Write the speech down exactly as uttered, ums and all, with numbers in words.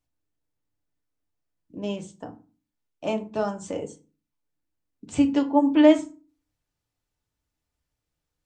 Listo. Entonces, si tú cumples